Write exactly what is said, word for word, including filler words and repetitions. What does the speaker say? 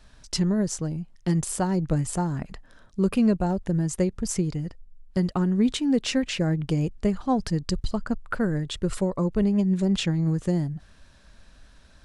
timorously and side by side, looking about them as they proceeded, and on reaching the churchyard gate they halted to pluck up courage before opening and venturing within.